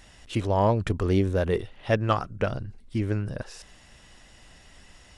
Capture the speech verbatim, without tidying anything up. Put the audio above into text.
She longed to believe that it had not done even this.